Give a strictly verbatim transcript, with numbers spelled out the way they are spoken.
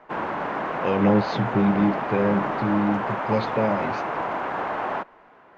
ou não sucumbir tanto, porque lá está, isto